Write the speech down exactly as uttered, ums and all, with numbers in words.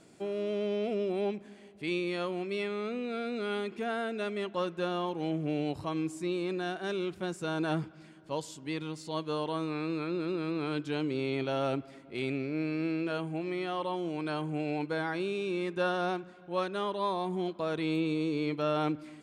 في يوم كان مقداره خمسين ألف سنة فاصبر صبرا جميلا إنهم يرونه بعيدا ونراه قريبا